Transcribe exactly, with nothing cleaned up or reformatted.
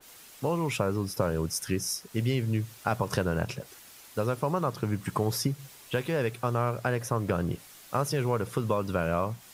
Bonjour chers auditeurs et auditrices et bienvenue à Portrait d'un athlète. Dans un format d'entrevue plus concis, j'accueille avec honneur Alexandre Gagné, ancien joueur de football du Val-d'Or,